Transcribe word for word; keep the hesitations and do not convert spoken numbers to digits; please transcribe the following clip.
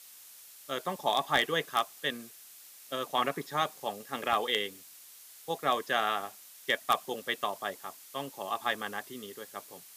เอ่อต้องขออภัยด้วยครับเป็นเอ่อความรับผิดชอบของทางเราเองพวกเราจะเก็บปรับปรุงไปต่อไปครับต้องขออภัยมาณที่นี้ด้วยครับผม